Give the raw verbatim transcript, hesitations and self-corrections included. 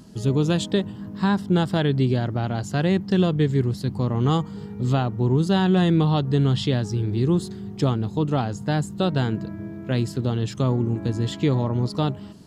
روز گذشته هفت نفر دیگر بر اثر ابتلا به ویروس کرونا و بروز علائم حاد ناشی از این ویروس جان خود را از دست دادند. رئیس دانشگاه علوم پزشکی هرمزگان